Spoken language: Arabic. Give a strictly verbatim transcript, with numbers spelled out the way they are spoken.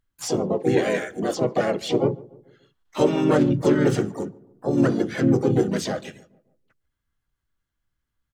سبب بطيئة يعني الناس ما بتعرف شنو، هم الكل في الكل، هم اللي بيحلوا كل المشاكل.